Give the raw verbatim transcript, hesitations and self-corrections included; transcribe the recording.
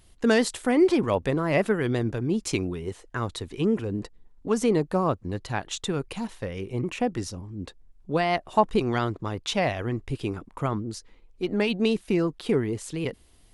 The most friendly robin I ever remember meeting with, out of England, was in a garden attached to a café in Trebizond, where, hopping round my chair and picking up crumbs, it made me feel curiously at